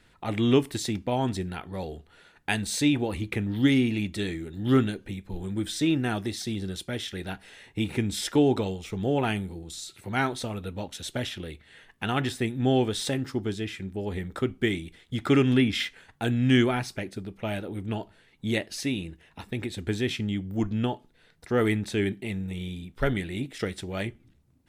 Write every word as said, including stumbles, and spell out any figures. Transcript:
I'd love to see Barnes in that role and see what he can really do and run at people. And we've seen now this season especially that he can score goals from all angles, from outside of the box especially. And I just think more of a central position for him could be, you could unleash a new aspect of the player that we've not yet seen. I think it's a position you would not throw into in, in the Premier League straight away.